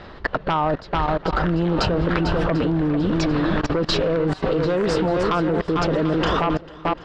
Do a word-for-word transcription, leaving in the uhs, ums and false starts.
about about the community of the people from Inuit, which is a very small town located in the top